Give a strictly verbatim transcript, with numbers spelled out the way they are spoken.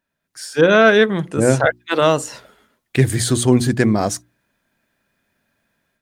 Ja, eben, das Ja. ist halt immer das. Ja, wieso sollen sie den Musk